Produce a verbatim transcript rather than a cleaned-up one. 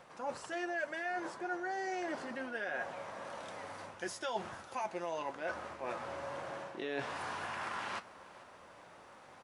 Don't say that, man. It's gonna rain if you do that. It's still popping a little bit, but yeah.